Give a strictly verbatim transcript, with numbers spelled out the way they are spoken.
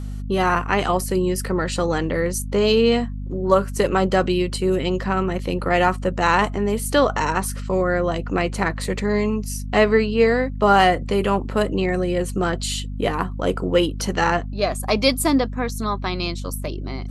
Yeah, I also use commercial lenders. They looked at my W two income, I think, right off the bat, and they still ask for, like, my tax returns every year, but they don't put nearly as much, yeah, like, weight to that. Yes, I did send a personal financial statement.